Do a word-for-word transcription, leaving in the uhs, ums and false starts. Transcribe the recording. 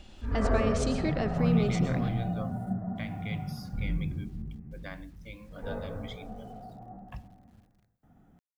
as by a secret of Later Freemasonry. versions of tankettes came equipped with anything other than machine guns.